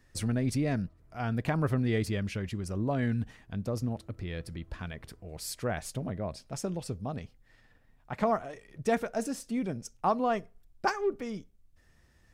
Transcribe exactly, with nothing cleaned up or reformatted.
from an A T M. And the camera from the A T M showed she was alone and does not appear to be panicked or stressed. Oh my God, that's a lot of money. I can't, def- as a student, I'm like, that would be,